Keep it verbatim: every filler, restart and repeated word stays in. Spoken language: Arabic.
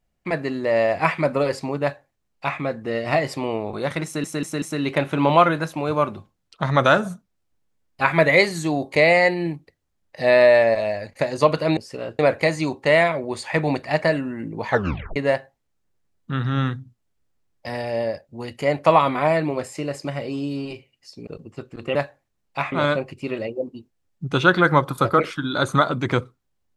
احمد ال- احمد رأي اسمه إيه ده؟ احمد ها اسمه يا اخي، لسه لسه لسه لسه اللي كان في الممر ده اسمه ايه برضه؟ احمد عز. احمد عز، وكان آه ك- ضابط امن مركزي وبتاع، وصاحبهم اتقتل وحاجه كده. امم آه وكان طالعه معاه الممثله اسمها ايه، اسم بت- بتاع احمد افلام أه. كتير الايام دي. انت شكلك ما فاكر؟ بتفتكرش الاسماء قد كده.